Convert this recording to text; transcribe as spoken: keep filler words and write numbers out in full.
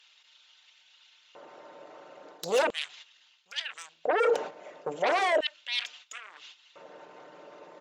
Ева, Новый год в аэропорту.